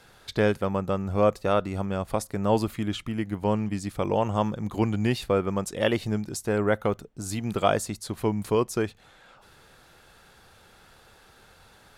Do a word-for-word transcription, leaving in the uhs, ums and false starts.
stellt, wenn man dann hört, ja, die haben ja fast genauso viele Spiele gewonnen, wie sie verloren haben. Im Grunde nicht, weil wenn man es ehrlich nimmt, ist der Rekord siebenunddreißig zu fünfundvierzig.